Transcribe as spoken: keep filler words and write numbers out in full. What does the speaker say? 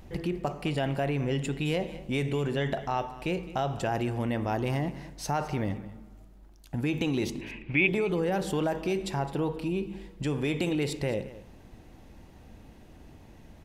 की पक्की जानकारी मिल चुकी है। ये दो रिजल्ट आपके अब जारी होने वाले हैं। साथ ही में वेटिंग लिस्ट, वीडियो दो हज़ार सोलह के छात्रों की जो वेटिंग लिस्ट है